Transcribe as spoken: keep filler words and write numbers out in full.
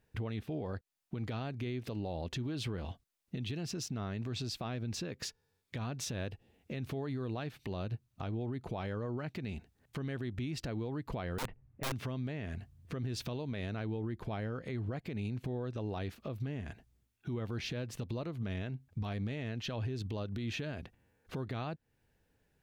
twenty-four, when God gave the law to Israel. In Genesis nine, verses five and six, God said, "And for your lifeblood I will require a reckoning. From every beast I will require it, and from man, from his fellow man I will require a reckoning for the life of man. Whoever sheds the blood of man, by man shall his blood be shed. For God